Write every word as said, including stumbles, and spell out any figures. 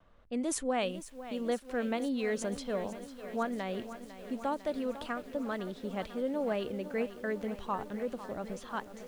In this way, he lived for many years until, one night, he thought that he would count the money he had hidden away in the great earthen pot under the floor of his hut.